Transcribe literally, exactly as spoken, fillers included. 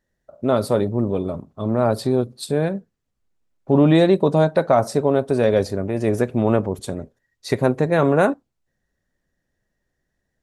না, সরি, ভুল বললাম। আমরা আছি হচ্ছে পুরুলিয়ারই কোথাও একটা কাছে কোনো একটা জায়গায় ছিলাম, ঠিক আছে, এক্সাক্ট মনে পড়ছে না। সেখান থেকে আমরা